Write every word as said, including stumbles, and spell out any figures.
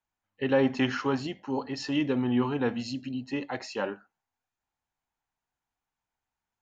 Elle a été choisie pour essayer d'améliorer la visibilité axiale.